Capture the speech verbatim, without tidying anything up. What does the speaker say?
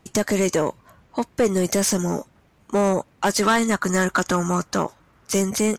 いたけれど、ほっぺの痛さももう味わえなくなるかと思うと、全然